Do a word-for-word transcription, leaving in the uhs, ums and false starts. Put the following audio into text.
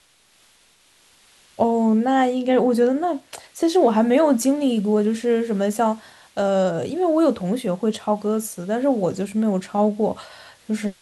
哦，那应该，我觉得那其实我还没有经历过，就是什么像，呃，因为我有同学会抄歌词，但是我就是没有抄过，就是。